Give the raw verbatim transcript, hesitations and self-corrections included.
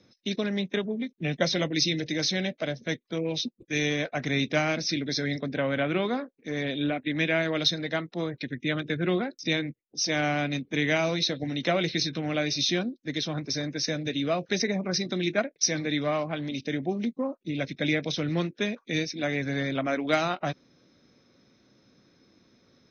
y con el Ministerio Público. En el caso de la Policía de Investigaciones, para efectos de acreditar si lo que se había encontrado era droga, eh, la primera evaluación de campo es que efectivamente es droga. Se han, se han entregado y se ha comunicado, el Ejército tomó la decisión de que esos antecedentes sean derivados, pese a que es un recinto militar, sean derivados al Ministerio Público, y la Fiscalía de Pozo del Monte es la que desde la madrugada ha